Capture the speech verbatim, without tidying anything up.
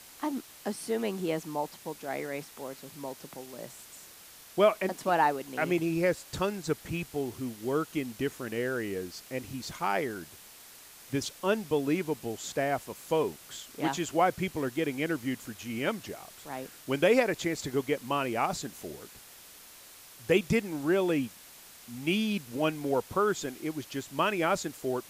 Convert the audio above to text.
I'm assuming he has multiple dry erase boards with multiple lists. Well, and that's what I would need. I mean, he has tons of people who work in different areas, and he's hired this unbelievable staff of folks, yeah. which is why people are getting interviewed for G M jobs. Right. When they had a chance to go get Monty Ossenfort, they didn't really need one more person. It was just Monty Ossenfort